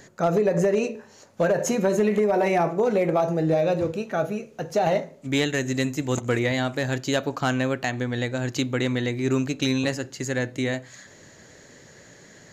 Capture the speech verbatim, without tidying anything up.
काफ़ी लग्जरी और अच्छी फैसिलिटी वाला ही आपको लेट बाथ मिल जाएगा, जो कि काफ़ी अच्छा है। बीएल रेजिडेंसी बहुत बढ़िया है, यहाँ पे हर चीज़ आपको खाने वो टाइम पे मिलेगा, हर चीज़ बढ़िया मिलेगी, रूम की क्लीननेस अच्छी से रहती है।